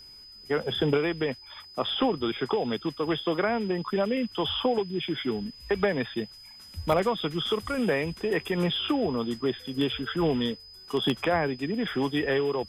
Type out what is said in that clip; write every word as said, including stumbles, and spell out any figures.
Sembrerebbe assurdo, dice come tutto questo grande inquinamento, solo dieci fiumi. Ebbene sì, ma la cosa più sorprendente è che nessuno di questi dieci fiumi così carichi di rifiuti è europeo.